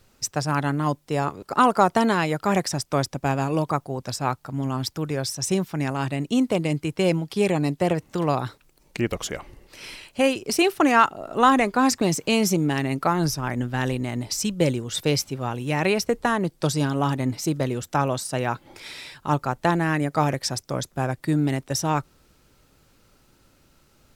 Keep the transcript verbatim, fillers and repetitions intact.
Sitä saadaan nauttia. Alkaa tänään jo kahdeksastoista päivää lokakuuta saakka. Mulla on studiossa Sinfonialahden intendentti Teemu Kirjonen. Tervetuloa. Kiitoksia. Hei, Sinfonialahden kahdeskymmenesensimmäinen kansainvälinen Sibelius-festivaali järjestetään nyt tosiaan Lahden Sibelius-talossa ja alkaa tänään ja kahdeksastoista päivä kymmenettä saakka.